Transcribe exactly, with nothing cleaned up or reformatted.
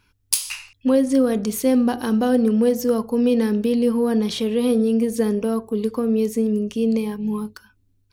Mwezi wa Disemba ambao ni mwezi wa kumi na mbili huwa na sherehe nyingi za ndoa kuliko miezi mingine ya mwaka.